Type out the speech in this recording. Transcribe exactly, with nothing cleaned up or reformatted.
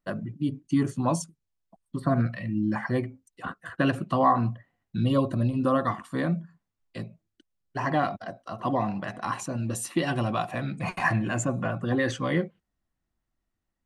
بتيجي كتير في مصر، خصوصا الحاجات يعني اختلفت طبعا مية وتمانين درجة حرفيا. الحاجة بقت طبعا بقت أحسن، بس في أغلى بقى، فاهم؟ يعني للأسف بقت غالية شوية.